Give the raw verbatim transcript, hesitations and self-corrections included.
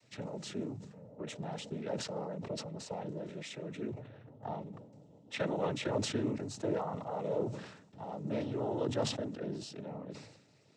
channel two, which matched the X L R inputs on the side that I just showed you. Um, channel one, channel two can stay on auto. Uh, manual adjustment is, you know, if